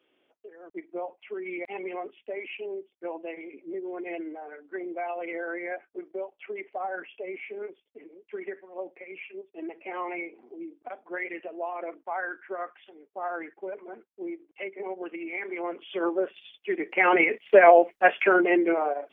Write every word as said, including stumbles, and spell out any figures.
We built three ambulance stations, built a new one in uh, Green Valley area. We built three fire stations in three different locations in the county. We've upgraded a lot of fire trucks and fire equipment. We've taken over the ambulance service to the county itself. That's turned into a